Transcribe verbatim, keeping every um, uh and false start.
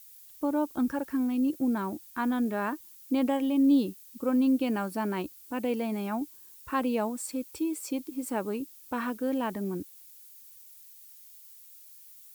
परब ओंखारखांनायनि उनाव, आनन्दआ नेदारलेन्डनि ग्र'निंगेनआव जानाय बादायलायनायाव फारिआव सेथि सीड हिसाबै बाहागो लादोंमोन।